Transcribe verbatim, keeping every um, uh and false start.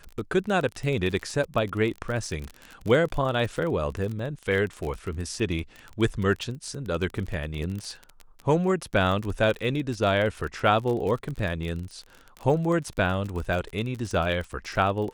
but could not obtain it except by great pressing, whereupon I farewelled him, and fared forth from his city, with merchants and other companions, homewards bound without any desire for travel or companions, homewards bound without any desire for travel